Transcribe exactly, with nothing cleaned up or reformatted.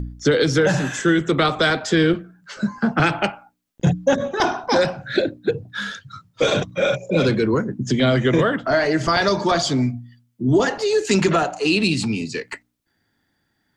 Is there, is there some truth about that too? Another good word. It's another good word. All right, your final question. What do you think about eighties music?